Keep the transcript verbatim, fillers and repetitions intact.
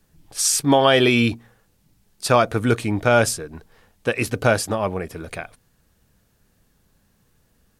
smiley type of looking person that is the person that I wanted to look at.